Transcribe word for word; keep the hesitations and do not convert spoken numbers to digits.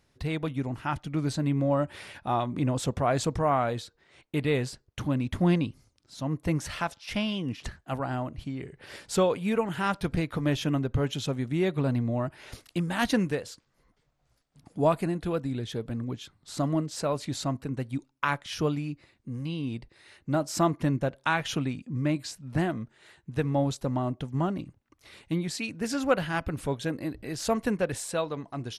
table. You don't have to do this anymore. Um, you know, surprise, surprise. It is twenty twenty. Some things have changed around here. So you don't have to pay commission on the purchase of your vehicle anymore. Imagine this. Walking into a dealership in which someone sells you something that you actually need, not something that actually makes them the most amount of money. And you see, this is what happened, folks, and it's something that is seldom understood.